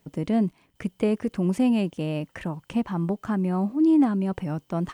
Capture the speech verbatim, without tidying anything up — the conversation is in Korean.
들은 그때 그 동생에게 그렇게 반복하며 혼이 나며 배웠던